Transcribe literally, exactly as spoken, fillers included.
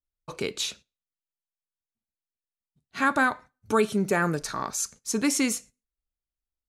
blockage. How about breaking down the task? So this is